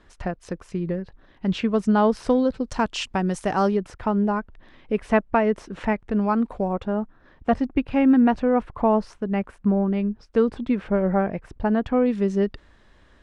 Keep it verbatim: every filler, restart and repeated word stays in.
had succeeded, and she was now so little touched by Mister Elliott's conduct, except by its effect in one quarter, that it became a matter of course the next morning still to defer her explanatory visit